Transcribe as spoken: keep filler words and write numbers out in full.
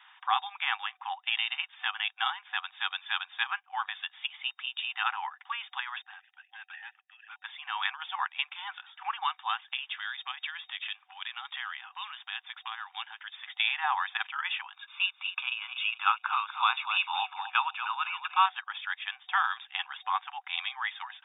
Problem gambling? Call eight eight eight, seven eight nine, seven seven seven seven or visit c c p g dot org. Please play responsibly on behalf of Buddha Casino and Resort in Kansas. twenty-one plus, age varies by jurisdiction. Void in Ontario. Bonus bets expire one hundred sixty-eight hours after issuance. See d k n g dot co slash evil for eligibility and deposit restrictions, terms, and responsible gaming resources.